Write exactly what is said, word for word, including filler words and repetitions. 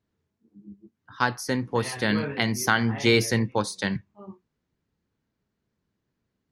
Hudson Poston and son Jason Poston.